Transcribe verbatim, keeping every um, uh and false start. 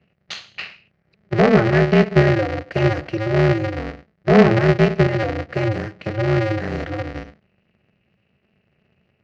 Boma madit me lobo Kenya kilwongo ni ngo? Boma madit me lobo Kenya kilwongo ni Nairobi.